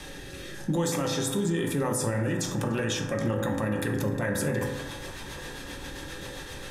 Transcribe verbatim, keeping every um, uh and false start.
Гость нашей студии – финансовый аналитик, управляющий партнер компании Capital Times Эрик.